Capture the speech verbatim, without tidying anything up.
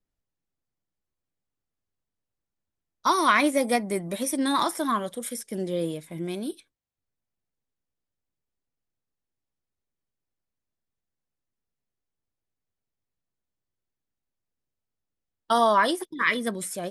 اه عايزه اجدد بحيث ان انا اصلا على طول في اسكندريه، فاهماني؟ اه عايزه عايزه بصي،